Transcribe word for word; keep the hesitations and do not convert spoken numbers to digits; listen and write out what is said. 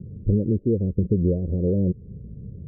And let me see if I can figure out how to land.